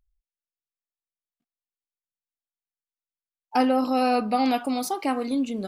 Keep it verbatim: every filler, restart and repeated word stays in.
Alors, euh, ben, on a commencé en Caroline du Nord.